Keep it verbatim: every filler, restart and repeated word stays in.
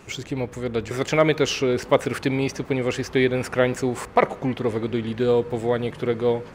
wszystkim opowiadać. Zaczynamy też spacer w tym miejscu, ponieważ jest to jeden z krańców Parku Kulturowego Dojlidy, o powołanie którego